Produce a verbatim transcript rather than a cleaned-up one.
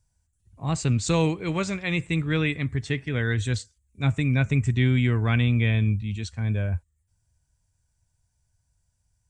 Awesome. So it wasn't anything really in particular. It's just nothing, nothing to do. You were running and you just kind of